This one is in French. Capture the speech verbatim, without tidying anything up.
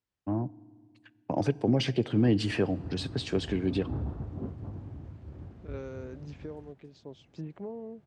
Hein. En fait, pour moi, chaque être humain est différent. Je sais pas si tu vois ce que je veux dire? Heu, différent dans quel sens? Physiquement?